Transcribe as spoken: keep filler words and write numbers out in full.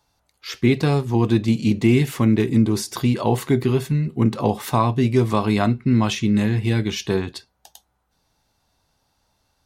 Später wurde die Idee von der Industrie aufgegriffen und auch farbige Varianten maschinell hergestellt.